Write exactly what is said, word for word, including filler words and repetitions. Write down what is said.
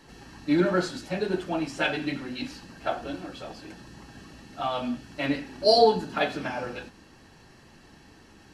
The universe was ten to the twenty-seven degrees Kelvin or Celsius, um, and it, all of the types of matter that